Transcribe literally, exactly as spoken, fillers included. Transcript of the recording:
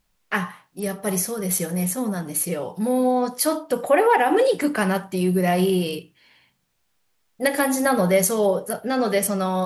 あ、やっぱりそうですよね。そうなんですよ。もう、ちょっとこれはラム肉かなっていうぐらいな感じなので、そう、ざなので、その、